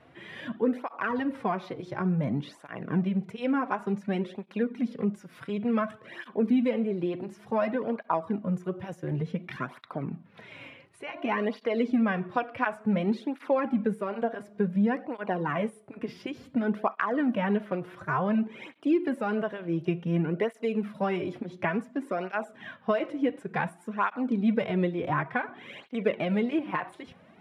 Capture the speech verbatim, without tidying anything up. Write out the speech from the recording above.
Und vor allem forsche ich am Menschsein, an dem Thema, was uns Menschen glücklich und zufrieden macht und wie wir in die Lebensfreude und auch in unsere persönliche Kraft kommen. Sehr gerne stelle ich in meinem Podcast Menschen vor, die Besonderes bewirken oder leisten, Geschichten und vor allem gerne von Frauen, die besondere Wege gehen. Und deswegen freue ich mich ganz besonders, heute hier zu Gast zu haben, die liebe Emily Erker. Liebe Emily, herzlich willkommen.